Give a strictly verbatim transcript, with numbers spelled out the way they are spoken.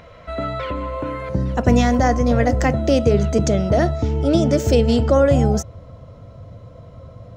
അപ്പോൾ ഞാൻ അതിനിവിടെ കട്ട് ചെയ്ത് എടുത്തിട്ടുണ്ട്. ഇനി ഇത് ഫെവിക്കോൾ യൂസ്